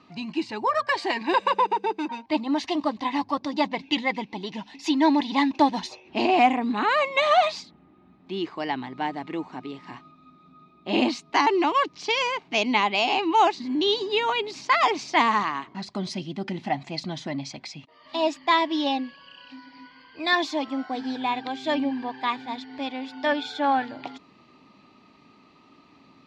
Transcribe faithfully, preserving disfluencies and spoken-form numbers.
Dinky seguro que sé. Tenemos que encontrar a Okoto y advertirle del peligro. Si no, morirán todos. ¿Hermanas? Dijo la malvada bruja vieja. Esta noche cenaremos niño en salsa. Has conseguido que el francés no suene sexy. Está bien. No soy un cuellilargo, soy un bocazas, pero estoy solo.